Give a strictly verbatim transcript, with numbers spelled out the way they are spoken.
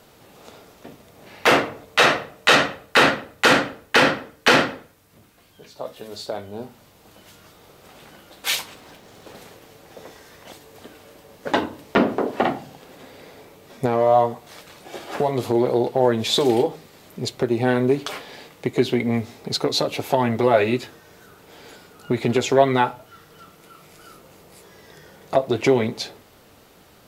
It's touching the stand now. Now our wonderful little orange saw is pretty handy because we can, it's got such a fine blade, we can just run that up the joint